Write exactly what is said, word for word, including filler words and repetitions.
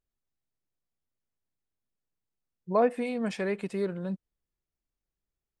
والله في مشاريع كتير اللي انت